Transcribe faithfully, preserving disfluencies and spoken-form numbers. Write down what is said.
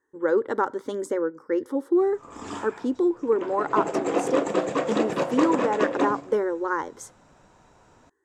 wrote about the things they were grateful for are people who are more optimistic and who feel better about their lives.